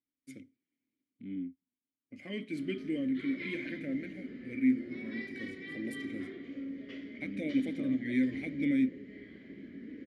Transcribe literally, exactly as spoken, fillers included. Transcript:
امم فتحاول تثبت له يعني كده اي حاجه تعملها وري له انا عملت كذا خلصت كذا، حتى لو لفتره معينه لحد ما